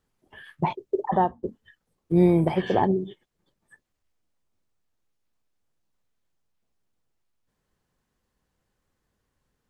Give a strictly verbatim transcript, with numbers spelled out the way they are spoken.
بحس بقى بقى- امم بحس بقى إن-